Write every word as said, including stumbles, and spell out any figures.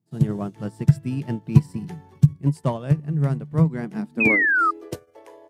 on your OnePlus six T and P C. Install it and run the program afterwards.